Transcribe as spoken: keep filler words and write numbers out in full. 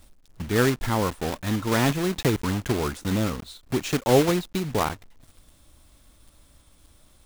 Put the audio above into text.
very powerful and gradually tapering towards the nose, which should always be black